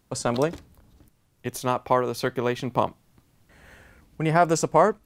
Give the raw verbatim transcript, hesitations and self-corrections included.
assembly. It's not part of the circulation pump. When you have this apart,